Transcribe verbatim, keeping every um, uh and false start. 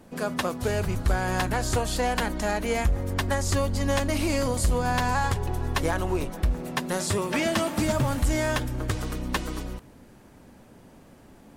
Kappa baby pa na so share na tadia na so jina ne hills wa yanwe na so we no pia montia